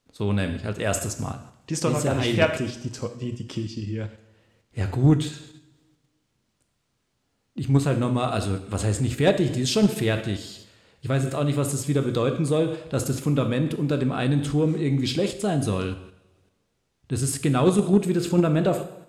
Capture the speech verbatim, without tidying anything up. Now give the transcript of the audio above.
So nämlich, als erstes Mal. Die ist doch noch gar nicht fertig, die, die, die Kirche hier. Ja gut. Ich muss halt nochmal, also was heißt nicht fertig? Die ist schon fertig. Ich weiß jetzt auch nicht, was das wieder bedeuten soll, dass das Fundament unter dem einen Turm irgendwie schlecht sein soll. Das ist genauso gut wie das Fundament auf